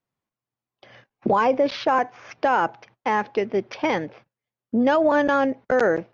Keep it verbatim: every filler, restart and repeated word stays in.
Why the shot stopped after the tenth, no one on Earth